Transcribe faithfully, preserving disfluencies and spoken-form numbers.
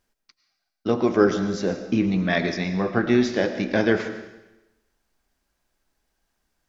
Local versions of "Evening Magazine" were produced at the other